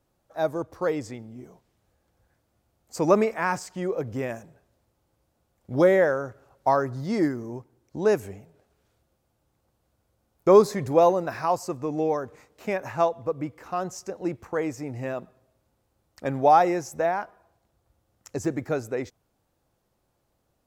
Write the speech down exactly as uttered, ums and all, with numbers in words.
ever praising you. So let me ask you again, where are you living? Those who dwell in the house of the Lord can't help but be constantly praising Him. And why is that? Is it because they